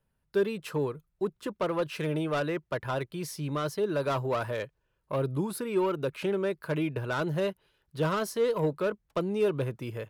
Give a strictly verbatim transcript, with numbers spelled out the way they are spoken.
उत्तरी छोर उच्च पर्वतश्रेणी वाले पठार की सीमा से लगा हुआ है, और दूसरी ओर दक्षिण में खड़ी ढलान है जहाँ से होकर पन्नियर बहती है।